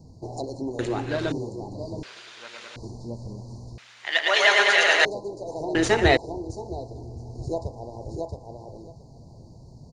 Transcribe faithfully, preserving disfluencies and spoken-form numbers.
التي من العدوان. لا لا وإذا كنت الإنسان ما يقف على هذا يقف على هذا